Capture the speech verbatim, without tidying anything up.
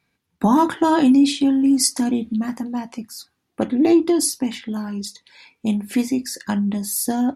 Barkla initially studied mathematics, but later specialised in physics under Sir